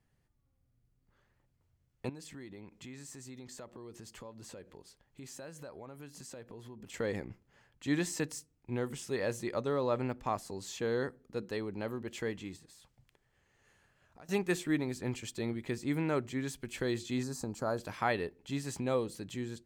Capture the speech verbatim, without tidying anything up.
In this reading, Jesus is eating supper with his twelve disciples. He says that one of his disciples will betray him. Judas sits nervously as the other eleven apostles share that they would never betray Jesus. I think this reading is interesting because even though Judas betrays Jesus and tries to hide it, Jesus knows that Judas,